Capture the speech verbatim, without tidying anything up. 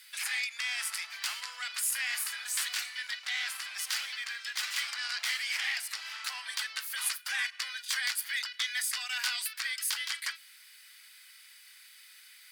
Say nasty, I'm a rap assassin. The sitting in the ass and it's cleaner than the demeanor of Eddie Haskell. Call me a defensive back on the track, spit in that slaughterhouse pig skin. You can